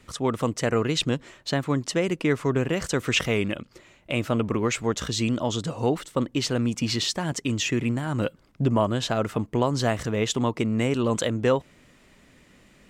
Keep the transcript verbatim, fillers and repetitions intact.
worden van terrorisme zijn voor een tweede keer voor de rechter verschenen. Een van de broers wordt gezien als het hoofd van Islamitische Staat in Suriname. De mannen zouden van plan zijn geweest om ook in Nederland en België